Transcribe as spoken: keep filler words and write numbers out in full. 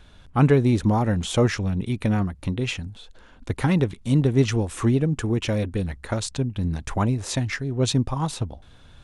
Under these modern social and economic conditions, the kind of individual freedom to which I had been accustomed in the twentieth century was impossible.